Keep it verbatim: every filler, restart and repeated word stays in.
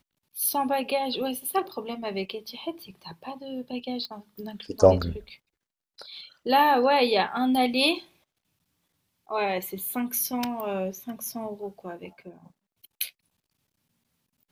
Sans bagage, ouais, c'est ça le problème avec Etihad, c'est que t'as pas de bagage d'in- d'inclus C'est dans les tendu. trucs. Là, ouais, il y a un aller, ouais, c'est cinq cents, euh, cinq cents euros quoi avec. euh,